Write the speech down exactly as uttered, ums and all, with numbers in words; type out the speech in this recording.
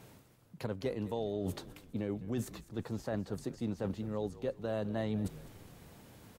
kind of get involved, you know, with the consent of sixteen and seventeen year olds, get their names